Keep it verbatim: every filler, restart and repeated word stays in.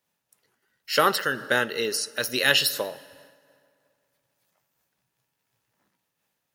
Sean's current band is As the Ashes Fall.